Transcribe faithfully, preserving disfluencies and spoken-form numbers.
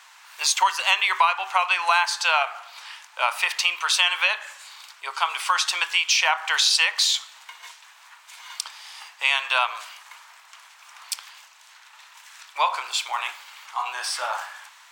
This is towards the end of your Bible, probably the last uh, uh, fifteen percent of it. You'll come to First Timothy chapter six. And um, welcome this morning on this uh,